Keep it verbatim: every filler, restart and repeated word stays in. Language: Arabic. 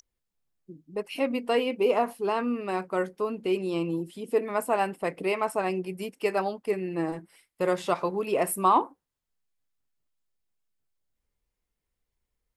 بتحبي طيب ايه افلام كرتون تاني؟ يعني في فيلم مثلا فاكراه مثلا جديد كده ممكن ترشحوهولي اسمعه؟